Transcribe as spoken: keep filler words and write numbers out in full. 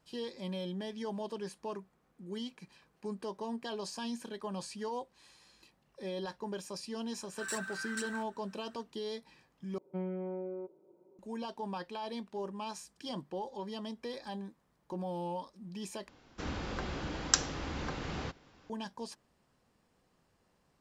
que en el medio motorsport week punto com Carlos Sainz reconoció eh, las conversaciones acerca de un posible nuevo contrato que lo vincula con McLaren por más tiempo. Obviamente, han, como dice acá, unas cosas